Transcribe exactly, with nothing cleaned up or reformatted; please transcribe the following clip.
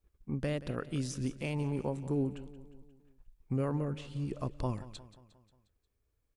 Better is the enemy of good, murmured he apart.